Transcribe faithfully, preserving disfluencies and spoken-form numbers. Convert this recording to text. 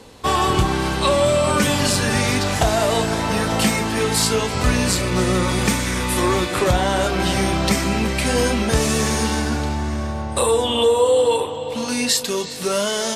Or is it how you keep yourself prisoner for a crime you didn't commit? Oh Lord, please stop that.